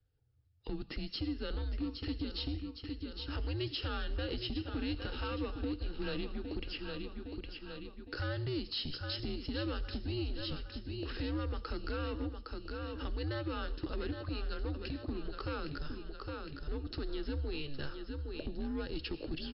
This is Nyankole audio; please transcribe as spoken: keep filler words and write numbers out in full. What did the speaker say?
Obutikiriza n'obutegeki hamwe n'ekyanda ekirikureeta habaho ibura ry'ebyokurya kandi eki kireetire abantu baingi kufeerwa amaka gaabo hamwe n'abantu abarikwingana obukaikuru mukaaga n'obutonyeze mwenda kuburwa ekyokurya.